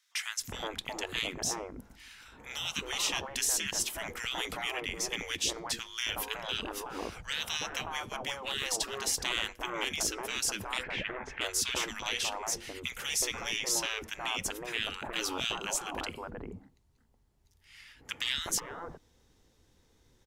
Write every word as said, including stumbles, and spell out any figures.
transformed into aims. Nor that we should desist from growing communities in which to live and love. Rather, that we would be wise to understand that many subversive actions and social relations increasingly serve the needs of power as well as liberty. The balance